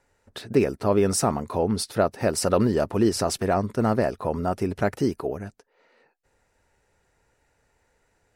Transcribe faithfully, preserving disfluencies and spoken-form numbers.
deltar vi i en sammankomst för att hälsa de nya polisaspiranterna välkomna till praktikåret.